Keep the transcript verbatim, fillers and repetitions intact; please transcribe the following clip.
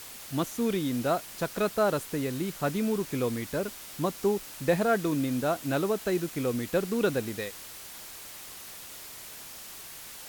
ಮಸ್ಸೂರಿಯಿಂದ ಚಕ್ರತಾ ರಸ್ತೆಯಲ್ಲಿ ಹದಿಮೂರು ಕಿಲೋಮೀಟರ್ ಮತ್ತು ಡೆಹ್ರಾಡೂನ್ನಿಂದ ನಲವತ್ತೈದು ಕಿಲೋಮೀಟರ್ ದೂರದಲ್ಲಿದೆ.